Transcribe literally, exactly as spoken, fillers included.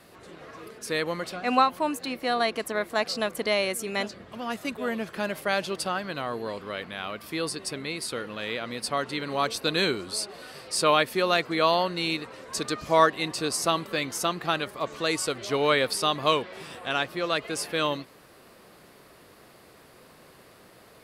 Say it one more time. In what forms do you feel like it's a reflection of today, as you mentioned? Well, I think we're in a kind of fragile time in our world right now. It feels it to me, certainly. I mean, it's hard to even watch the news. So I feel like we all need to depart into something, some kind of a place of joy, of some hope. And I feel like this film